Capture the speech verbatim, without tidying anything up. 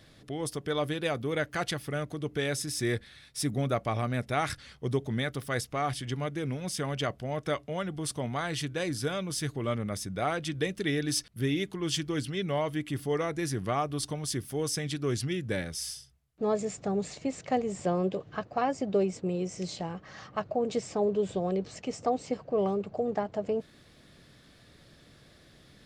Posto pela vereadora Cátia Franco, do P S C. Segundo a parlamentar, o documento faz parte de uma denúncia onde aponta ônibus com mais de dez anos circulando na cidade, dentre eles veículos de dois mil e nove que foram adesivados como se fossem de dois mil e dez. Nós estamos fiscalizando há quase dois meses já a condição dos ônibus que estão circulando com data vencida.